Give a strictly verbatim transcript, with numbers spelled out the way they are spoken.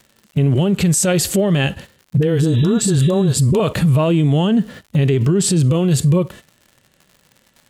In one concise format, there is a Bruce's Bonus Book, Volume one, and a Bruce's Bonus Book